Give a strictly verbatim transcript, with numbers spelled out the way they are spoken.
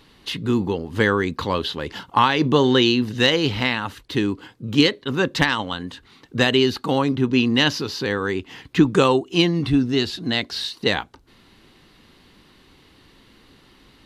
Google very closely. I believe they have to get the talent that is going to be necessary to go into this next step.